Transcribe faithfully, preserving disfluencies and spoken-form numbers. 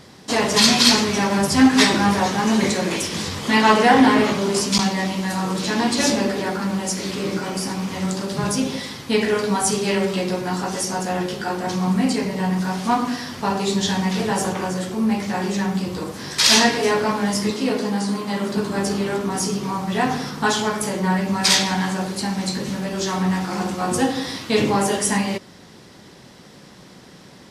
Ջարձանի համիրավազության քրական դատարանը վճռեց։ Մեղադրյալն Արև Բորիսիմալյանի մեղավոր չէ, որ քրական ունեցքերի քառասուններորդ հոդվածի երկրորդ մասի երրորդ կետով նախատեսված արարքի կատարման մեջ եւ նրա նկատմամբ պատիժ նշանակել ազատազրկում մեկ տարի ժամկետով։ Բնակ քրական ունեցքերի յոթանասունիններորդ հոդվածի երրորդ մասի հիման վրա հաշվարկցել Նարեկ Մարյանյան ազատության մեջ գտնվելու ժամանակահատվածը երկու հազար քսաներեք